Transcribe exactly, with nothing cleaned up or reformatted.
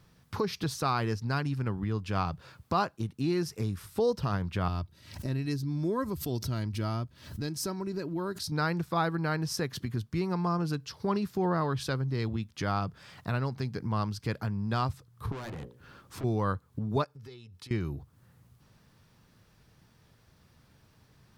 pushed aside as not even a real job, but it is a full-time job, and it is more of a full-time job than somebody that works nine to five or nine to six, because being a mom is a twenty-four hour, seven day a week job, and I don't think that moms get enough credit for what they do.